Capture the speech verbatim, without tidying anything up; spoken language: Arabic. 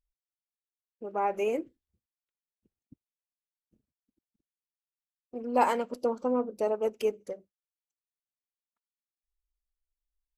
وبعدين لا، انا كنت مهتمة بالدرجات جدا.